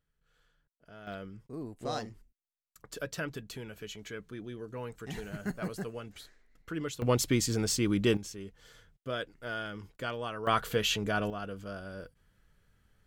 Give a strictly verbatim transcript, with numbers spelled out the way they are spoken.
Um, Ooh, fun. Well, t- attempted tuna fishing trip. We we were going for tuna. That was the one, pretty much the one species in the sea we didn't see. But um, got a lot of rockfish and got a lot of uh,